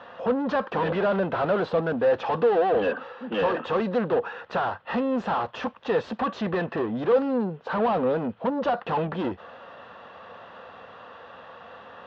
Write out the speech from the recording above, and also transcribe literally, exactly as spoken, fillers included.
혼잡 경비라는 네. 단어를 썼는데 저도 네. 네. 저, 저희들도 자 행사, 축제, 스포츠 이벤트 이런 상황은 혼잡 경비